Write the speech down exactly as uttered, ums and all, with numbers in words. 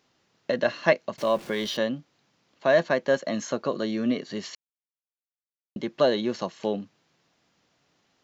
At the height of the operation, firefighters encircled the units with and deployed the use of foam.